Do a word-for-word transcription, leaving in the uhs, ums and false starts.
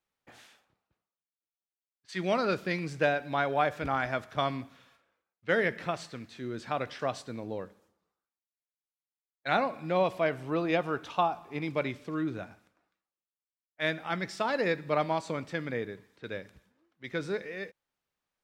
See, one of the things that my wife and I have come very accustomed to is how to trust in the Lord. And I don't know if I've really ever taught anybody through that. And I'm excited, but I'm also intimidated today because it, it,